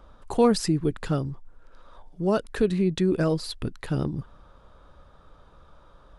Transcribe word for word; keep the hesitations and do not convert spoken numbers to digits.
Of course he would come. What could he do else but come?